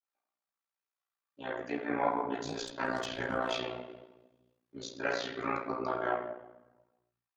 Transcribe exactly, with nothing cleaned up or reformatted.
Jak gdyby mogło być coś stanąć w erozie i stracić grunt pod nogami.